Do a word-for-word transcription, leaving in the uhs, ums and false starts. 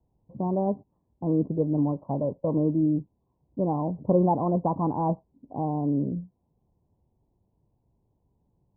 understand us, and we need to give them more credit. So maybe, you know, putting that onus back on us and